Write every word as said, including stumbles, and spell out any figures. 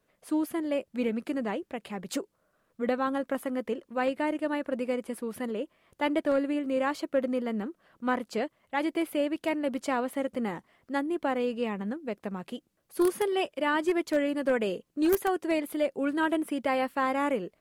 Susan ലേ വിരമിക്കുന്നതായി പ്രഖ്യാപിച്ചു. വിടവാങ്ങൽ പ്രസംഗത്തിൽ വൈകാരികമായി പ്രതികരിച്ച സൂസൻ ലേ തന്റെ തോൽവിയിൽ നിരാശപ്പെടുന്നില്ലെന്നും മറിച്ച് രാജ്യത്തെ സേവിക്കാൻ ലഭിച്ച അവസരത്തിന് നന്ദി പറയുകയാണെന്നും വ്യക്തമാക്കി. സൂസൻ ലേ രാജിവെച്ചൊഴിയുന്നതോടെ ന്യൂ സൌത്ത് വെയിൽസിലെ ഉൾനാടൻ സീറ്റായ ഫാരാറിൽ